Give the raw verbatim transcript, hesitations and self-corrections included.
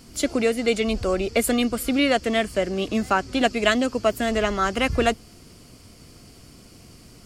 curiosi dei genitori e sono impossibili da tener fermi. Infatti, la più grande occupazione della madre è quella